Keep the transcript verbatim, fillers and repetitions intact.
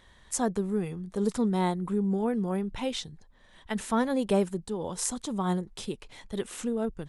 Outside the room, the little man grew more and more impatient, and finally gave the door such a violent kick that it flew open.